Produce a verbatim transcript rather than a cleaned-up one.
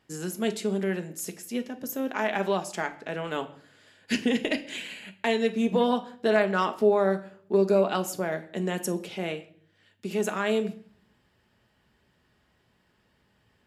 is this my two hundred sixtieth episode? I, I've lost track. I don't know. And the people that I'm not for will go elsewhere, and that's okay, because I am